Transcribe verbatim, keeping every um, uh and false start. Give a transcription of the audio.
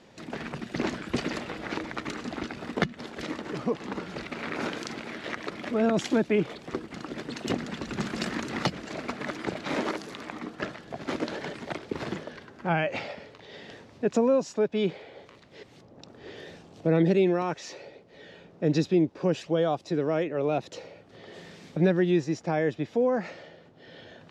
A little slippy. All right, it's a little slippy, but I'm hitting rocks and just being pushed way off to the right or left. I've never used these tires before.